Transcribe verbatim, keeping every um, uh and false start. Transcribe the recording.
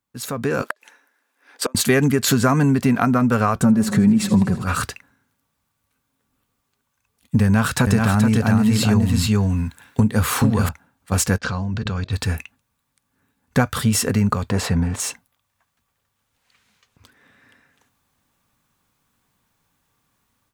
es verbirgt. Sonst werden wir zusammen mit den anderen Beratern des Königs umgebracht. In der Nacht hatte, der Nacht Daniel, hatte Daniel eine, Vision eine Vision und erfuhr, er, was der Traum bedeutete. Da pries er den Gott des Himmels.